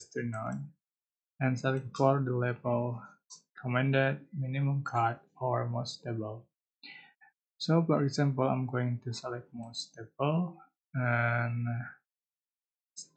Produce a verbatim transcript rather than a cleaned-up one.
to none, and select for the level recommended minimum cut or most stable. So for example, I'm going to select most stable and